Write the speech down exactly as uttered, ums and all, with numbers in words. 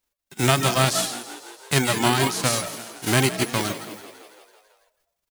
Nonetheless, in the minds of many people in